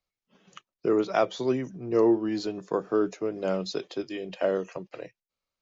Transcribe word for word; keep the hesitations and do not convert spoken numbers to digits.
There was absolutely no reason for her to announce it to the entire company.